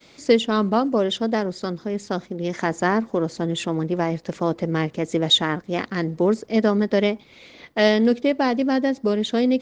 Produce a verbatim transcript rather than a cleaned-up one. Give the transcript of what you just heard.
سه‌شنبه‌ها بارش‌ها در استان‌های ساحلی خزر، خراسان شمالی و ارتفاعات مرکزی و شرقی انبرز ادامه داره. نکته بعدی بعد از بارش‌های اینه